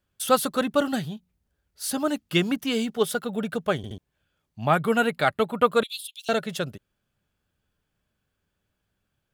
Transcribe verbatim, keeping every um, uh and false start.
ବିଶ୍ୱାସ କରିପାରୁ ନାହିଁ, ସେମାନେ କେମିତି ଏହି ପୋଷାକଗୁଡ଼ିକ ପାଇଁ ମାଗଣାରେ କାଟକୁଟ କରିବା ସୁବିଧା ରଖିଛନ୍ତି!